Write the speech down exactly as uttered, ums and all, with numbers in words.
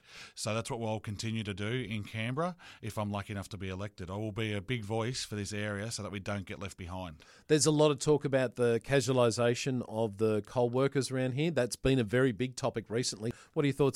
So that's what we'll continue to do in Canberra if I'm lucky enough to be elected. I will be a big voice for this area so that we don't get left behind. There's a lot of talk about the casualisation of the coal workers around here. That's been a very big topic recently. What are your thoughts